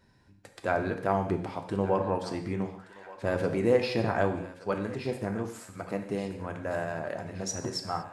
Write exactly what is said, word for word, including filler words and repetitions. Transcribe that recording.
بتاع اللي بتاعهم بيبقى حاطينه بره وسايبينه، ف- فبيضايق الشارع قوي. ولا انت شايف تعمله في مكان تاني، ولا يعني الناس هتسمع؟